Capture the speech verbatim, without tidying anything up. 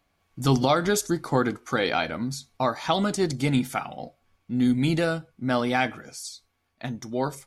The largest recorded prey items are helmeted guineafowl, Numida meleagris, and dwarf